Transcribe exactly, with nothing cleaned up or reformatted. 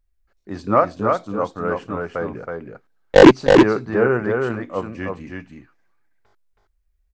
is not, is not just an operational, operational failure. failure. It's a dereliction of duty. duty.